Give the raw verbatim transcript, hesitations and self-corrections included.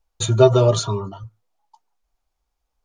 ciutat de Barcelona.